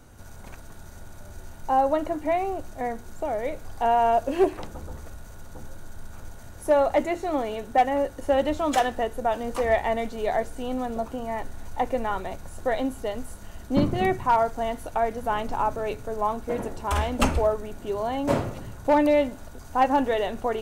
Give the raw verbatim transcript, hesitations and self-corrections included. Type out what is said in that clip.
Uh, when comparing, or sorry, uh, so additionally, bene so additional benefits about nuclear energy are seen when looking at economics. For instance, nuclear power plants are designed to operate for long periods of time before refueling. five hundred forty